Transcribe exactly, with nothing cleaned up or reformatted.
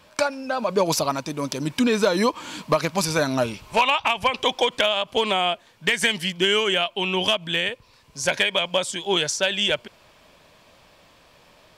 kanda mabe ko sakana te donc mi tuneza yo ba réponse ça ngai. Voilà, avant to kota pour la deuxième vidéo il y a honorable Zakai Barbasu o ya sali